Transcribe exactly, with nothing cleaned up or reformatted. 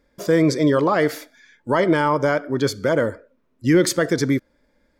things in your life right now that were just better. You expect it to be